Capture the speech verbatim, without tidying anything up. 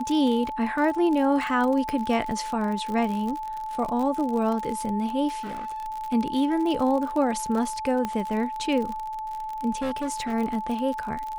Indeed, I hardly know how we could get as far as Reading, for all the world is in the hayfield, and even the old horse must go thither too, and take his turn at the hay cart.